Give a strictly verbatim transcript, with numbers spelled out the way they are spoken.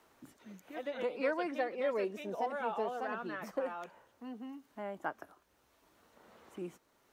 And the, the earwigs pink, are earwigs and centipedes are centipedes. Mm-hmm. I thought so. See.